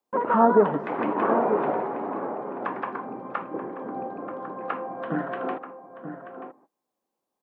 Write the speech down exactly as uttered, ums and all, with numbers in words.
파괴했습니다.